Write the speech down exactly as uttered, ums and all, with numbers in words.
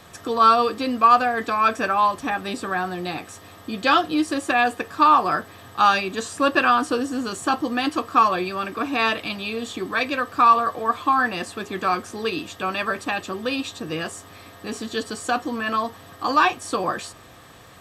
glow. It didn't bother our dogs at all to have these around their necks. You don't use this as the collar. Uh, you just slip it on. So this is a supplemental collar. You want to go ahead and use your regular collar or harness with your dog's leash. Don't ever attach a leash to this. This is just a supplemental, a light source.